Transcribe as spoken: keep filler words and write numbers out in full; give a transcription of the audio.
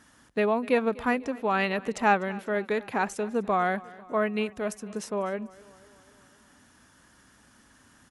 They won't give a pint of wine at the tavern for a good cast of the bar, or a neat thrust of the sword.